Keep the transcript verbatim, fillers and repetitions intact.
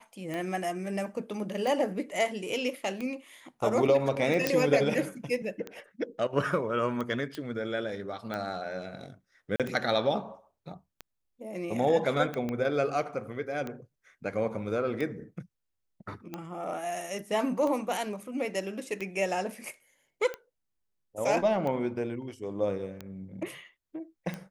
لما انا لما انا كنت مدلله في بيت اهلي، ايه اللي يخليني طب اروح ولو ما لمكان كانتش تاني واتعب مدللة؟ نفسي كده؟ أو ولو ما كانتش مدللة يبقى احنا آه، بنضحك على بعض؟ لا. طب يعني ما هو كمان كان مدلل اكتر في بيت اهله، ده هو كان مدلل جدا. ما هو ذنبهم بقى، المفروض ما يدللوش الرجال على فكره. لا صح. والله ما بيدللوش والله يعني.